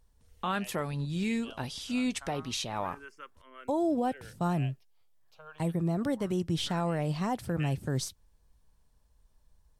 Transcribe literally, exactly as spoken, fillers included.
I'm throwing you a huge baby shower. Oh, what fun. I remember the baby shower I had for my first